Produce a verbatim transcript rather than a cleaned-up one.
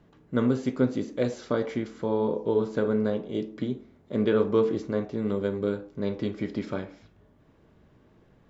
Number sequence IS S five three four O seven nine eight P and Date of birth IS nineteen November nineteen fifty five